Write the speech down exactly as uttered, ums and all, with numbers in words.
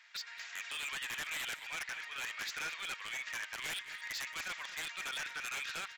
en todo el Valle del Ebro y en la comarca de Guadalajara y Maestrazgo, en la provincia de Teruel, y se encuentra, por cierto, en alerta naranja